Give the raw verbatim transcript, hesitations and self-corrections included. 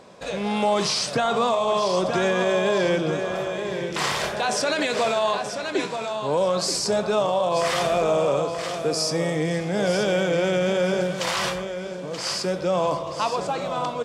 مجتبی دل دستا نمیاد بالا غصه دارد به سینه صدا